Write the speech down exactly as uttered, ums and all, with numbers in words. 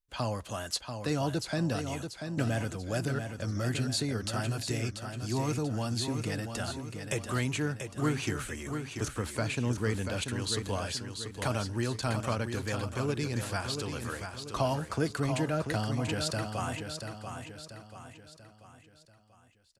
Power plants, power they all depend on you. No matter the weather, emergency, or time of day, you're the ones who get it done. At Grainger, we're here for you with professional-grade industrial supplies. Count on real-time product availability and fast delivery. Call, click Grainger dot com, or just stop by.